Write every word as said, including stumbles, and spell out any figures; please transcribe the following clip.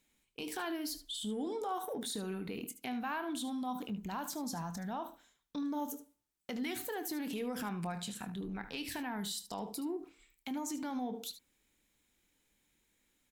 Ik ga dus zondag op solo date. En waarom zondag in plaats van zaterdag? Omdat het ligt er natuurlijk heel erg aan wat je gaat doen. Maar ik ga naar een stad toe. En als ik dan op